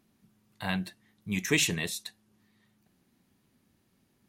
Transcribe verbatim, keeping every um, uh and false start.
and nutritionist.